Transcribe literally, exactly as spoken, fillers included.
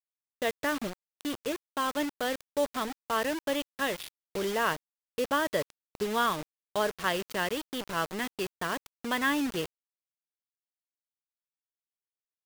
करता हूँ कि इस पावन पर्व को हम पारंपरिक हर्ष, उल्लास, इबादत, दुआओं और भाईचारे की भावना के साथ मनाएंगे।